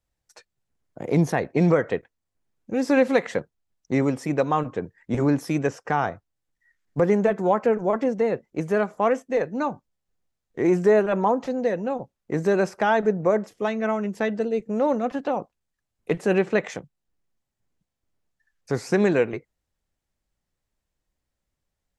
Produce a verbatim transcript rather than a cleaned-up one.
inside, inverted. It is a reflection. You will see the mountain. You will see the sky. But in that water, what is there? Is there a forest there? No. Is there a mountain there? No. Is there a sky with birds flying around inside the lake? No, not at all. It's a reflection. So similarly,